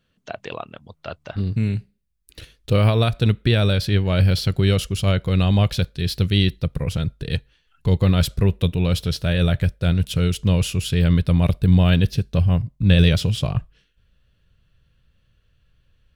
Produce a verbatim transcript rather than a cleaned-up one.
tämä tilanne, mutta että... Mm-hmm. Toihan on lähtenyt pieleen siinä vaiheessa, kun joskus aikoinaan maksettiin sitä viittä prosenttia kokonaisbruttotuloista sitä eläkettä, ja nyt se on just noussut siihen, mitä Martin mainitsit, tuohon neljäsosaan.